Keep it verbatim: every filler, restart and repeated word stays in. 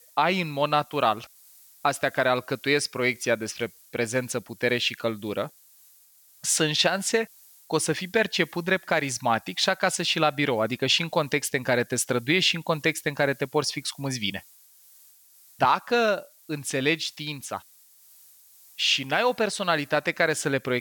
ai în mod natural astea care alcătuiesc proiecția despre prezență, putere și căldură, sunt șanse că o să fii perceput drept carismatic și acasă și la birou, adică și în contexte în care te străduiești și în contexte în care te porți fix cum îți vine. Dacă înțelegi știința și n-ai o personalitate care să le proiectezi